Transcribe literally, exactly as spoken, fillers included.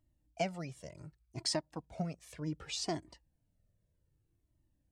everything except for zero point three percent.